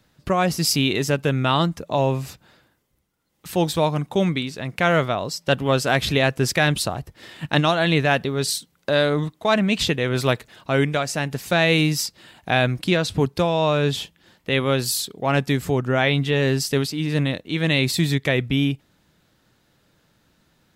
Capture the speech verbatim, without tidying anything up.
price to see is that the amount of Volkswagen Combis and Caravels that was actually at this campsite. And not only that, it was uh, quite a mixture. There was like Hyundai Santa Fe's, um, Kia Sportage, there was one or two Ford Rangers, there was even a, even a Suzuki B.